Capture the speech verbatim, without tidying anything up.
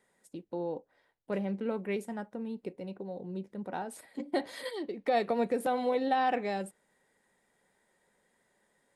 tipo, por ejemplo, Grey's Anatomy, que tiene como mil temporadas, que como que son muy largas.